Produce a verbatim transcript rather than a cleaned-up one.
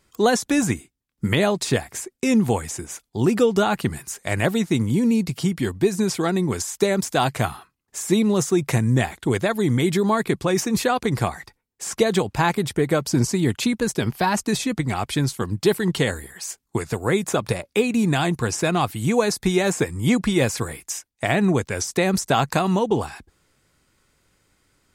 Less busy. Mail checks, invoices, legal documents, and everything you need to keep your business running with Stamps dot com. Seamlessly connect with every major marketplace and shopping cart. Schedule package pickups and see your cheapest and fastest shipping options from different carriers, with rates up to eighty-nine percent off U S P S and U P S rates. And with the Stamps dot com mobile app.